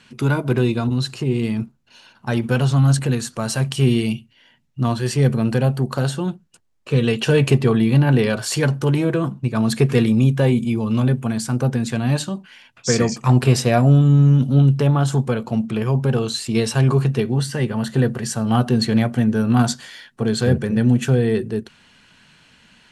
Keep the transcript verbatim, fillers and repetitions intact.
cultura, pero digamos que hay personas que les pasa que, no sé si de pronto era tu caso, que el hecho de que te obliguen a leer cierto libro, digamos que te limita y, y vos no le pones tanta atención a eso, Sí, pero sí. aunque sea un, un tema súper complejo, pero si es algo que te gusta, digamos que le prestas más atención y aprendes más. Por eso depende mucho de, de